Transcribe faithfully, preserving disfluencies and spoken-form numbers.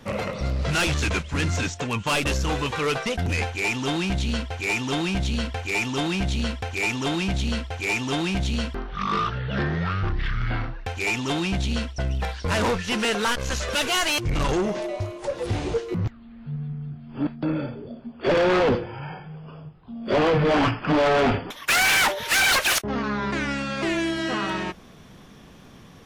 Nice of the princess to invite us over for a picnic, eh, Luigi? Eh, Luigi? Eh, Luigi? Eh, Luigi? Eh, Luigi? Eh, Luigi? I hope she made lots of spaghetti! No! Oh my God!